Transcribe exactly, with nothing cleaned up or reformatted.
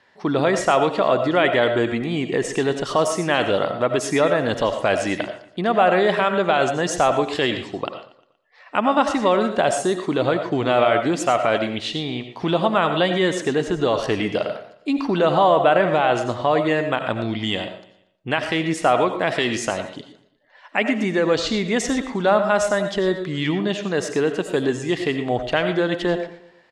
کوله‌های سبک عادی رو اگر ببینید اسکلت خاصی ندارن و بسیار انعطاف پذیرن. اینا برای حمل وزنای سبک خیلی خوبن. اما وقتی وارد دسته کوله‌های کوهنوردی و سفری میشیم، کوله‌ها معمولاً یه اسکلت داخلی دارن. این کوله‌ها برای وزن‌های معمولی هستند. نه خیلی سبک نه خیلی سنگین. اگه دیده باشید یه سری کوله هم هستن که بیرونشون اسکلت فلزی خیلی محکمی داره که